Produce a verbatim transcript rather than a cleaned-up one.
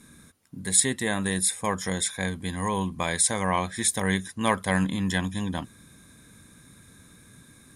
The city and its fortress have been ruled by several historic northern Indian kingdoms.